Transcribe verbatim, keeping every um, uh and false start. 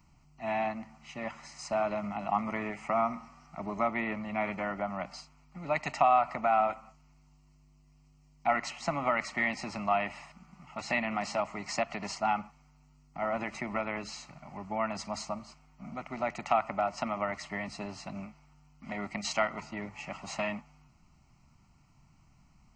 and Sheikh Salim Al-Amri from Abu Dhabi in the United Arab Emirates. We'd like to talk about our, some of our experiences in life. Hussein and myself, we accepted Islam. Our other two brothers were born as Muslims. But we'd like to talk about some of our experiences, and maybe we can start with you, Sheikh Hussein.